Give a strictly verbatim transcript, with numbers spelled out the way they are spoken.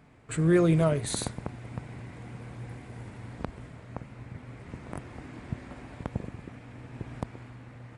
It's really nice.